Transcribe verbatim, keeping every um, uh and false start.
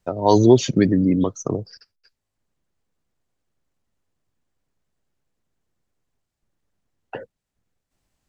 Ya ağzıma sürmedim diyeyim bak sana.